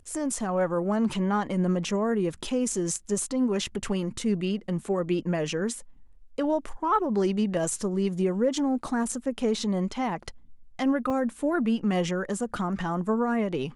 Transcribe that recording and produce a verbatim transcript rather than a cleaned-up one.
Since, however, one cannot in the majority of cases distinguish between two-beat and four-beat measures, it will probably be best to leave the original classification intact and regard four-beat measure as a compound variety.